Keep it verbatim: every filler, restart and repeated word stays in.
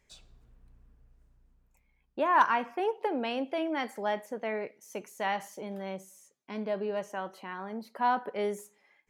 Yeah, I think the main thing that's led to their success in this N W S L Challenge Cup is